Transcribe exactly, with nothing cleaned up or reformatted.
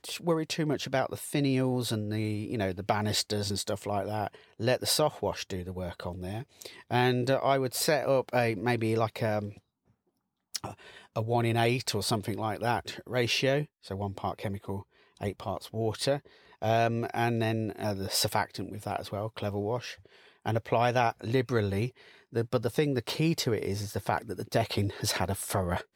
worry too much about the finials and the, you know, the banisters and stuff like that. Let the soft wash do the work on there. And uh, I would set up a maybe like a, a one in eight or something like that ratio. So one part chemical, eight parts water. Um, and then uh, the surfactant with that as well, Clever Wash. And apply that liberally. The, but the thing, the key to it is, is the fact that the decking has had a thorough